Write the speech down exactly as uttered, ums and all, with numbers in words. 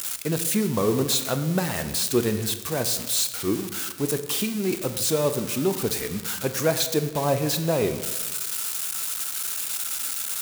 In a few moments a man stood in his presence, who, with a keenly observant look at him, addressed him by his name.